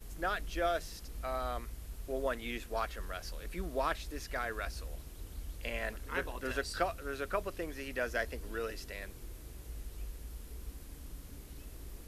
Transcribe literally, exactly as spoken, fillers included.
It's not just, um, well, one, you just watch him wrestle. If you watch this guy wrestle, and th there's test. a there's a couple things that he does that I think really stand